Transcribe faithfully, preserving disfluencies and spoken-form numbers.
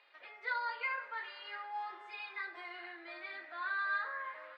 And all your money you want another minute by.